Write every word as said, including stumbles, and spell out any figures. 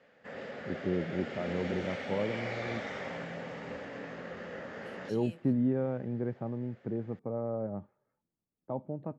Porque gritar é obrigatório, mas eu Entendi. queria ingressar numa empresa para tal ponto